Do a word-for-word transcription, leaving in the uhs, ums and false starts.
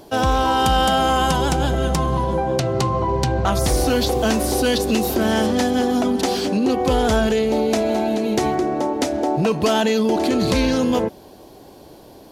I've searched and searched and found nobody, nobody who can heal my